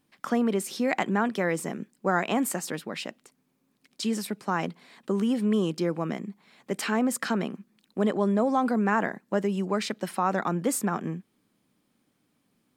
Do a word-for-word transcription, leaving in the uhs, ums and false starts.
claim it is here at Mount Gerizim, where our ancestors worshipped." Jesus replied, "Believe me, dear woman, the time is coming when it will no longer matter whether you worship the Father on this mountain